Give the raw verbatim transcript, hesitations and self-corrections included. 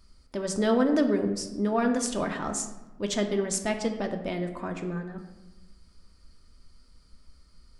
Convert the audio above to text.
There was no one in the rooms, nor in the storehouse, which had been respected by the band of Quadrumana.